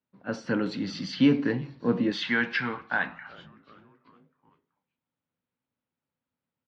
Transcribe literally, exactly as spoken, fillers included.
hasta los diecisiete o dieciocho años.